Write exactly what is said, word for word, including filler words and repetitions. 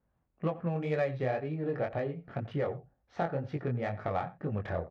लखनौनि रायजोआरि रोगाथाइ खान्थियाव साखोन सिखोननि आंखाला गोमोथाव।